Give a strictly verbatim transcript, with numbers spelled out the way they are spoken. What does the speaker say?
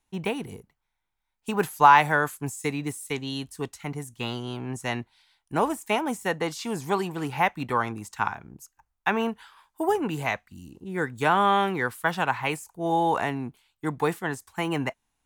he dated. He would fly her from city to city to attend his games, and Nova's family said that she was really, really happy during these times. I mean, who wouldn't be happy? You're young, you're fresh out of high school, and your boyfriend is playing in the